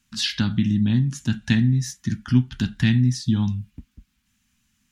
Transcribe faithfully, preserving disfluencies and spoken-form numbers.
ils stabiliments da tennis dil club da tennis Glion.